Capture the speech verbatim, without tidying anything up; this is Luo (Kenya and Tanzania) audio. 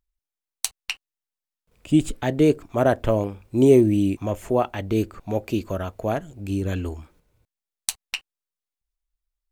Kich adek maratong' nie wi mafua adek mokiko rakwar gi ralum.